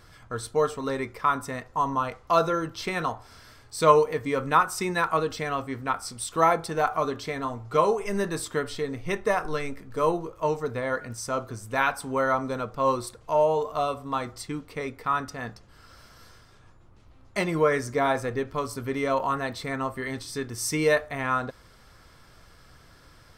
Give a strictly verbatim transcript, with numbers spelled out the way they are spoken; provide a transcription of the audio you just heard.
or sports related content on my other channel. So if you have not seen that other channel, if you've not subscribed to that other channel, go in the description, hit that link, go over there and sub, because that's where I'm going to post all of my two K content. Anyways, guys, I did post a video on that channel if you're interested to see it. And